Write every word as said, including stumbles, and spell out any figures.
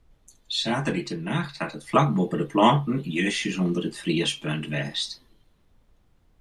Saterdeitenacht hat it flak boppe de planten justjes ûnder it friespunt west.